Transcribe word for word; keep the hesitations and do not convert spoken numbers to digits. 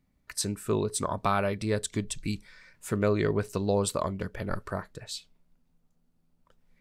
in full. It's not a bad idea. It's good to be familiar with the laws that underpin our practice.